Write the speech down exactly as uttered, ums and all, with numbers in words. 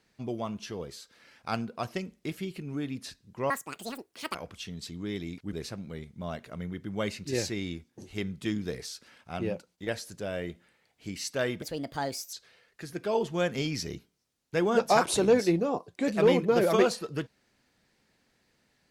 number one choice. And I think if he can really t- grasp that, because he hasn't had that opportunity really with this, haven't we, Mike? I mean, we've been waiting to yeah. see him do this. And yeah. yesterday, he stayed between the posts. Because the goals weren't easy. They weren't no, absolutely not. Good I Lord, mean, no. The first, I mean, the